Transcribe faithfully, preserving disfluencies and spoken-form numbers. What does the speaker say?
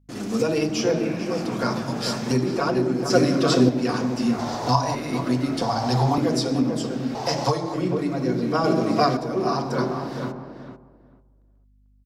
Da Lecce, l'altro capo dell'Italia, il Salento siamo piatti, no? e, e quindi insomma, le comunicazioni non sono... E poi qui, prima di arrivare da una parte all'altra,